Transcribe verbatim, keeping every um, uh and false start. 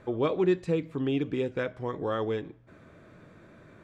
What would it take for me to be at that point where I went,